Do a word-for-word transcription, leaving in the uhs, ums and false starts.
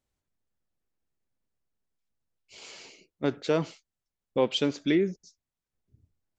अच्छा, options please.